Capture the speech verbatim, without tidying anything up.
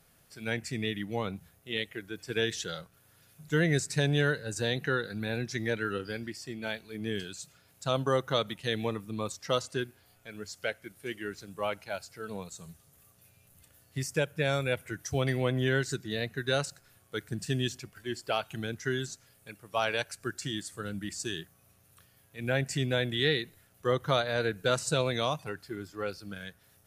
to nineteen eighty-one, he anchored The Today Show. During his tenure as anchor and managing editor of N B C Nightly News, Tom Brokaw became one of the most trusted and respected figures in broadcast journalism. He stepped down after twenty-one years at the anchor desk, but continues to produce documentaries and provide expertise for N B C. In nineteen ninety-eight, Brokaw added best-selling author to his resume,